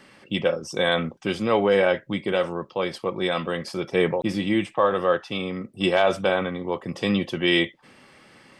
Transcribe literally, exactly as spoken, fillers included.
he does. And there's no way I, we could ever replace what Leon brings to the table. He's a huge part of our team. He has been, and he will continue to be.